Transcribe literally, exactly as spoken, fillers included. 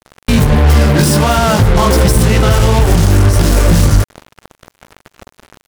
Le soir, entre ses bras roses.